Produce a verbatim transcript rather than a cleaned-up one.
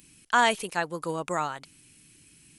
I think I will go abroad.